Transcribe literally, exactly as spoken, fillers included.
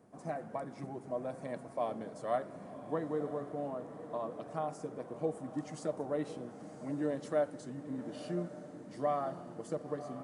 Attack body dribble with my left hand for five minutes, all right? Great way to work on uh, a concept that could hopefully get you separation when you're in traffic so you can either shoot, drive, or separate so you